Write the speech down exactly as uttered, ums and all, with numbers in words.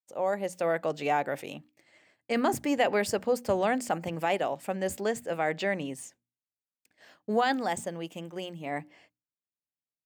or historical geography. It must be that we're supposed to learn something vital from this list of our journeys. One lesson we can glean here